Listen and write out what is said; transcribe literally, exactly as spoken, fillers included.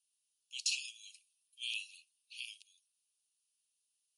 Bwytäwr, gwael, naw.